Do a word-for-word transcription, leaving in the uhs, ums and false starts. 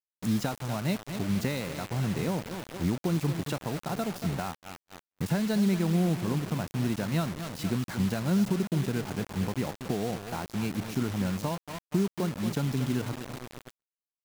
이자 상환의 공제라고 하는데요. 요건이 좀 복잡하고 까다롭습니다. 사연자님의 경우 결론부터 말씀드리자면 지금 당장은 소득공제를 받을 방법이 없고 나중에 입주를 하면서 소유권 이전 등기를 하고